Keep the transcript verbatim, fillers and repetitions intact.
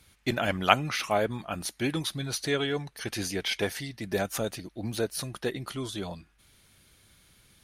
In einem langen Schreiben ans Bildungsministerium kritisiert Steffi die derzeitige Umsetzung der Inklusion.